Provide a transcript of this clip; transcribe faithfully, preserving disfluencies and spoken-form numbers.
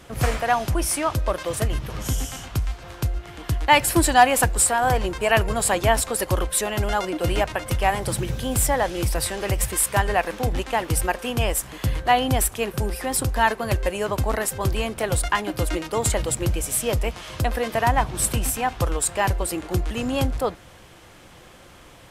enfrentará un juicio por dos delitos. La exfuncionaria es acusada de limpiar algunos hallazgos de corrupción en una auditoría practicada en dos mil quince a la administración del exfiscal de la República, Luis Martínez. Laínez, quien fungió en su cargo en el periodo correspondiente a los años dos mil doce al dos mil diecisiete, enfrentará a la justicia por los cargos de incumplimiento